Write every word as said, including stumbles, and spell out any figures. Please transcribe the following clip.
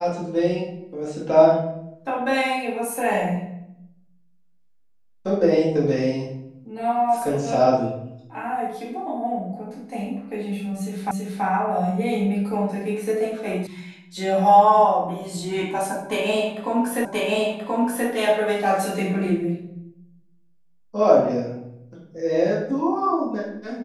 Ah, tudo bem? Como você tá? Tô bem, e você? Tô bem também, Nossa, eu tô. descansado. Ai, que bom! Quanto tempo que a gente não se fa- se fala. E aí, me conta, o que que você tem feito? De hobbies, de passatempo? Como que você tempo? Como que você tem aproveitado seu tempo livre? Olha, é, tô, né?